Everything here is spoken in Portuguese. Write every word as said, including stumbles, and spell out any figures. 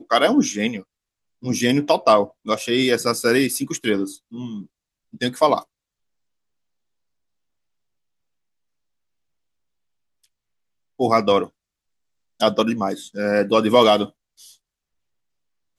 O cara é um gênio. Um gênio total. Eu achei essa série cinco estrelas. Hum, não tenho o que falar. Porra, adoro. Adoro demais. É, do advogado.